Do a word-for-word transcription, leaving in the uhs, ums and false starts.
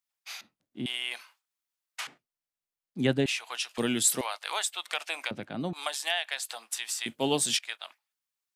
І я дещо хочу проілюструвати. Ось тут картинка така. Ну, мазня якась там, ці всі полосочки там.